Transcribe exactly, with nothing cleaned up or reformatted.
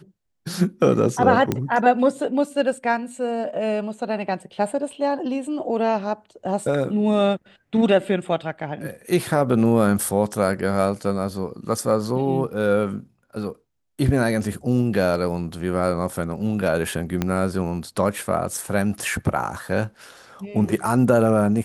Ja, das Aber war hat, gut. aber musste, musste das ganze, äh, musste deine ganze Klasse das ler- lesen oder habt, hast Äh, nur du dafür einen Vortrag gehalten? Ich habe nur einen Vortrag gehalten. Also das war so, Mhm. äh, also ich bin eigentlich Ungar und wir waren auf einem ungarischen Gymnasium und Deutsch war als Fremdsprache und die Mhm. anderen waren nicht